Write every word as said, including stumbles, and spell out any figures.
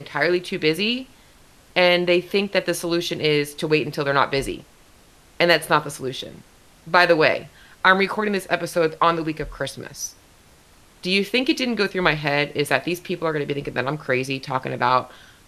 entirely too busy, and they think that the solution is to wait until they're not busy. And that's not the solution. By the way, I'm recording this episode on the week of Christmas. Do you think it didn't go through my head is that these people are going to be thinking that I'm crazy talking about